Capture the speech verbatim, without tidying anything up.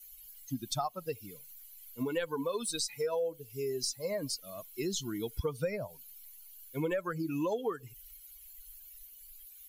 to the top of the hill. And whenever Moses held his hands up, Israel prevailed. And whenever he lowered